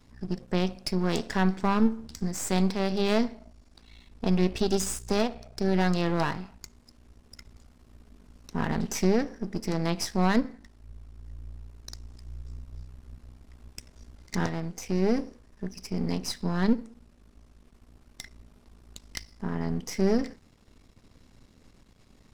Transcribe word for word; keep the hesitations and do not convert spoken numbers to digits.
get back to where it come from, in the center here, and repeat this step, turn your right. Bottom two, repeat to the next one. Bottom two, repeat to the next one. Bottom two.